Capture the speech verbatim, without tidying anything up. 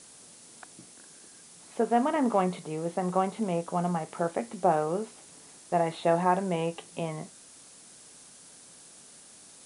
So then what I'm going to do is I'm going to make one of my perfect bows that I show how to make in